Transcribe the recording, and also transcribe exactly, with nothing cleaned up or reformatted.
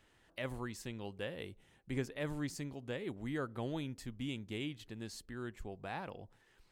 every single day, because every single day we are going to be engaged in this spiritual battle.